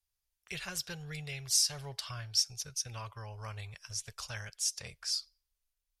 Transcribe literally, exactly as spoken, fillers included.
It has been renamed several times since its inaugural running as the Claret Stakes.